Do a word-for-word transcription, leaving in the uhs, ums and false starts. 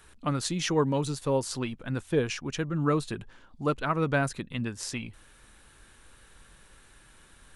On the seashore, Moses fell asleep, and the fish, which had been roasted, leapt out of the basket into the sea.